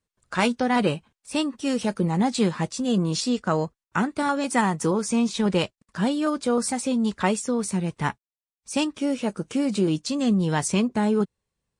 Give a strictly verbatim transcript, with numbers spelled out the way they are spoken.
買い取られ、せんきゅうひゃくななじゅうはちねんにシーカをアンターウェザー造船所で海洋調査船に改装された。せんきゅうひゃくきゅうじゅういちねんには船体を